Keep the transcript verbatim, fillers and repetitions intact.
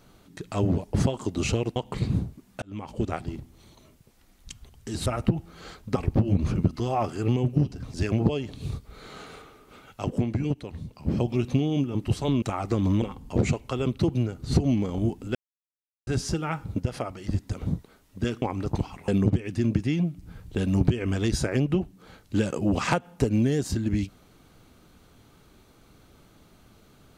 أو فاقد شرط نقل المعقود عليه. ساعته ضربون في بضاعة غير موجودة زي موبايل أو كمبيوتر أو حجرة نوم لم تصنع عدم النوع أو شقة لم تبنى ثم لا السلعة دفع بقية الثمن. ده معاملات محرمة لأنه بيع دين بدين، لأنه بيع ما ليس عنده. لا، وحتى الناس اللي بي